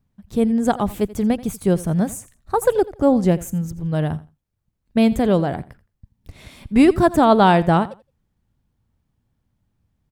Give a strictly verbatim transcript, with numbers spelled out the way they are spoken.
kendinizi affettirmek istiyorsanız hazırlıklı olacaksınız bunlara. Mental olarak. Büyük hatalarda